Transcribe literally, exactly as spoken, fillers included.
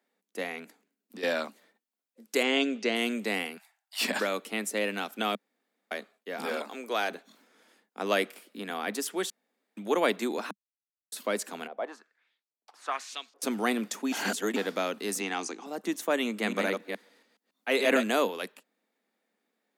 Dang. Yeah. Dang, dang, dang. Yeah. Bro, can't say it enough. No, right. Yeah, yeah. I'm, I'm glad. I like, you know, I just wish, what do I do? How this fight's coming up? I just saw some some random tweet about Izzy, and I was like, oh, that dude's fighting again. But I, yeah. I, I don't know. Like,